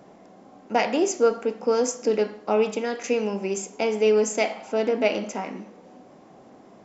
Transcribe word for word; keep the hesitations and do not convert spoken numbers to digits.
but these were prequels to the original three movies as they were set further back in time